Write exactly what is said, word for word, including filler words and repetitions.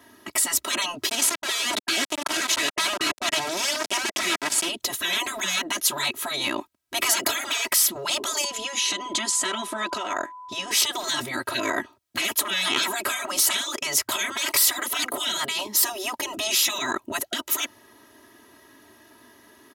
is putting peace of mind and conclusion by putting you in the driver's seat to find a ride that's right for you. Because at CarMax, we believe you shouldn't just settle for a car. You should love your car. That's why every car we sell is CarMax certified quality, so you can be sure with upfront